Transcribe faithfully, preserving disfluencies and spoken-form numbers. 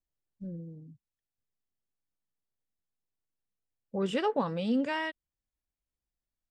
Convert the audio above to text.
嗯，我觉得网民应该